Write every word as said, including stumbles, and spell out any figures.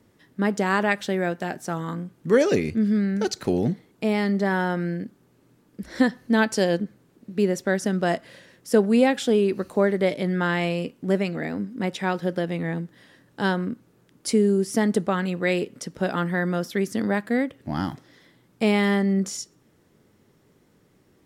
My dad actually wrote that song. Really? Mm-hmm. That's cool. And um, not to be this person, but so we actually recorded it in my living room, my childhood living room, um, to send to Bonnie Raitt to put on her most recent record. Wow. And